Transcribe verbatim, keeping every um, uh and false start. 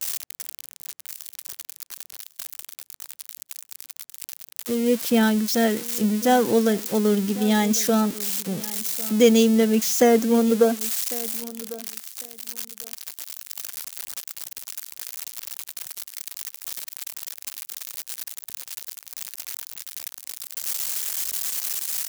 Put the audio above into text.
Evet ya, güzel güzel ola- olur gibi yani şu an deneyimlemek isterdim onu da.